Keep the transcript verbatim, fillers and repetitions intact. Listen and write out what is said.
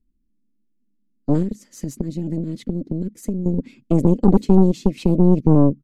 Lars se snažil vymáčknout maximum i z nejobyčejnějších všedních dnů.